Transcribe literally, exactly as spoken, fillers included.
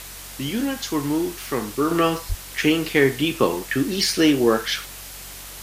The units were moved from Bournemouth Traincare Depot to Eastleigh Works.